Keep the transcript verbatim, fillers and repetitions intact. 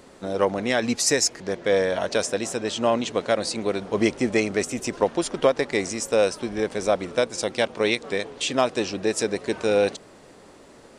În România lipsesc de pe această listă, deci nu au nici măcar un singur obiectiv de investiții propus, cu toate că există studii de fezabilitate sau chiar proiecte și în alte județe decât